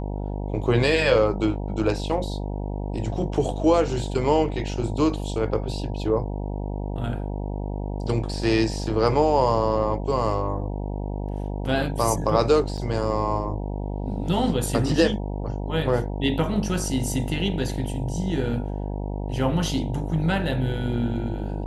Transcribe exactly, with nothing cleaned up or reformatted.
qu'on connaît euh, de, de la science. Et du coup, pourquoi justement quelque chose d'autre serait pas possible, tu vois? Ouais. Donc c'est c'est vraiment un, un peu un, Bah, pas un c'est- paradoxe, mais un, Non, bah c'est un dilemme. logique. Ouais. Ouais. Mais par contre, tu vois, c'est c'est terrible parce que tu te dis, euh, genre moi j'ai beaucoup de mal à me